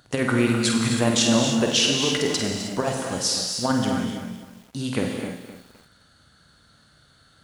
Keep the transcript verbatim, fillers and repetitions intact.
Their greetings were conventional, but she looked at him, breathless, wondering, eager.